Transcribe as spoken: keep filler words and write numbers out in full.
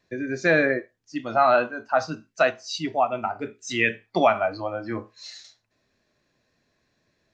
就是现在基本上呢，它是在企划的哪个阶段来说呢？就